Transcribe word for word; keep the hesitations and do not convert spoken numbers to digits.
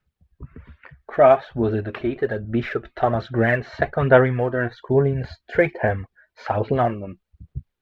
Crofts was educated at Bishop Thomas Grant's Secondary Modern School in Streatham, south London.